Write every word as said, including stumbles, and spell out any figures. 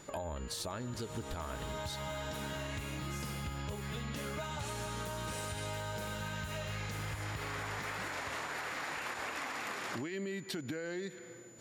on Signs of the Times. Open your eyes. We meet today